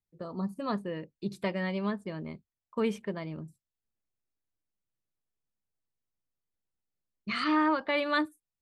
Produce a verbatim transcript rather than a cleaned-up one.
とますます行きたくなりますよね。恋しくなります。いやー、わかります。